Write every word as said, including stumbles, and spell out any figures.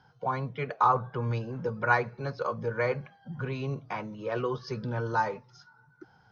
pointed out to me the brightness of the red, green and yellow signal lights.